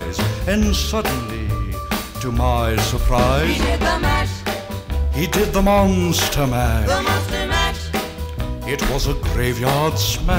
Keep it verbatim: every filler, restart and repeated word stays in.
And suddenly, to my surprise, he did the mash. He did the monster mash. The monster mash. It was a graveyard smash.